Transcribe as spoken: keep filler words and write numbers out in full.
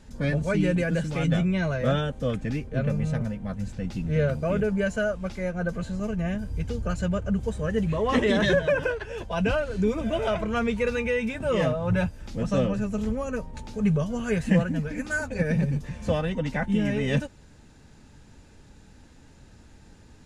fancy. Pokoknya jadi ada stagingnya lah ya. Betul, jadi yang udah bisa ngenikmatin staging. Iya, kalau udah biasa pakai yang ada prosesornya, itu kerasa banget, aduh kok suaranya di bawah ya. Padahal dulu gua nggak pernah mikirin yang kayak gitu. Iya, udah pasang prosesor semua, ada kok di bawah ya suaranya nggak enak ya. Suaranya kok di kaki ya, gitu ya. Itu